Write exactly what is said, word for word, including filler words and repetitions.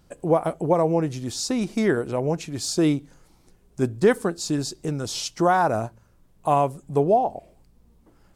what I, what I wanted you to see here is I want you to see the differences in the strata of the wall.